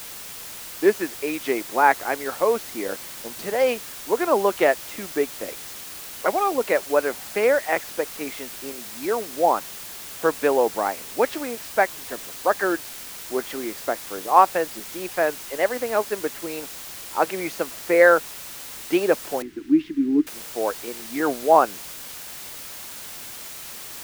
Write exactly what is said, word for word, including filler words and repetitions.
This is A J Black. I'm your host here, and today we're going to look at two big things. I want to look at what are fair expectations in year one for Bill O'Brien. What should we expect in terms of records? What should we expect for his offense, his defense, and everything else in between? I'll give you some fair data points that we should be looking for in year one